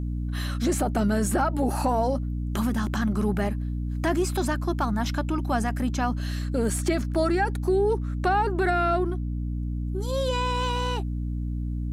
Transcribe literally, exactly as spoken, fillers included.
že sa tam zabuchol, povedal pán Gruber. Takisto zaklopal na škatulku a zakričal: Ste v poriadku, pán Brown? Nie!